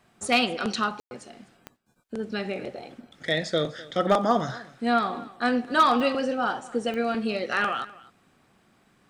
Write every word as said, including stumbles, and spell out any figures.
saying. I'm talking to say. That's my favorite thing. Okay, so talk about Mama. No, I'm no, I'm doing Wizard of Oz because everyone here. I don't know.